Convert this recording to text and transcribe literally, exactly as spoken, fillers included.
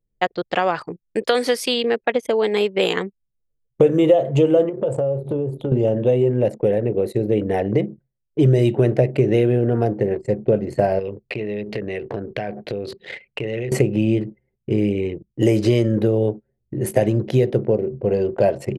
a tu trabajo. Entonces sí, me parece buena idea. Pues mira, yo el año pasado estuve estudiando ahí en la Escuela de Negocios de INALDE y me di cuenta que debe uno mantenerse actualizado, que debe tener contactos, que debe seguir eh, leyendo, estar inquieto por, por educarse.